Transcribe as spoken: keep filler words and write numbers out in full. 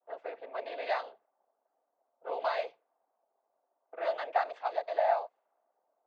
หนังสือพิมพ์วันนี้หรือยังรู้ไหมเรื่องนั้นการไม่ข่าวใหญ่ไปแล้ว